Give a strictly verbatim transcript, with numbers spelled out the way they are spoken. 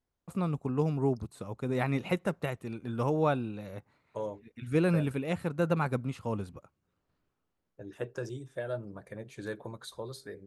عرفنا ان كلهم روبوتس او كده، يعني الحته بتاعت ال- اللي هو ال- اه الفيلن اللي فعلا. في الاخر ده ده ما عجبنيش خالص بقى. الحته دي فعلا ما كانتش زي الكوميكس خالص، لان